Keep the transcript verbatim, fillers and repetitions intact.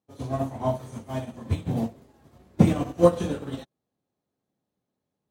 to run for office and fighting for people, the unfortunate reality